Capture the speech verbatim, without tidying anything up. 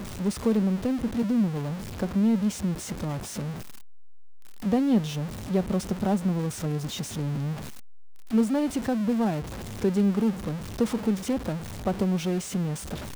в ускоренном темпе придумывала, как мне объяснить ситуацию. Да нет же, я просто праздновала свое зачисление. Но знаете, как бывает, то день группы, то факультета, потом уже и семестр.